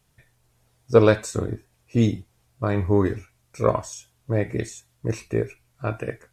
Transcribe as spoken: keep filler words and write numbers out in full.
Ddyletswydd: Hy, mae'n hwyr, dros, megis, milltir, adeg